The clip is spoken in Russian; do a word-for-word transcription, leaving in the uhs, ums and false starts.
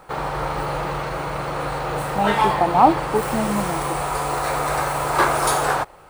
Найти канал «Вкусные минуты».